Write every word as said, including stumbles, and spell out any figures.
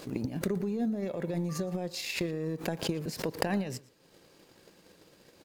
w Linie. Próbujemy organizować takie spotkania z